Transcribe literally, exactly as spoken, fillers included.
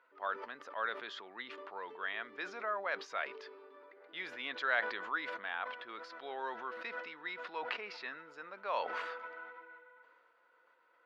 Department's Artificial Reef Program, visit our website. Use the interactive reef map to explore over fifty reef locations in the Gulf.